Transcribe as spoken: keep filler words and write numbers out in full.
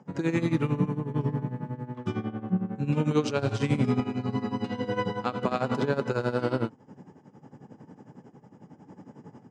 no meu jardim, a pátria da